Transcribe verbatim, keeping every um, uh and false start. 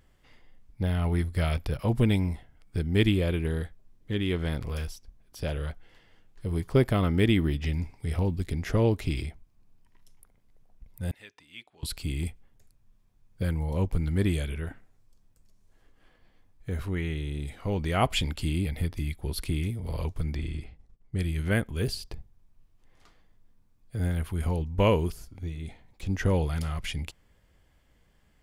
Now we've got uh, opening the MIDI editor, MIDI event list, et cetera. If we click on a MIDI region, we hold the control key, then hit the equals key, then we'll open the MIDI editor. If we hold the option key and hit the equals key, we'll open the MIDI event list. And then if we hold both, the control and option key,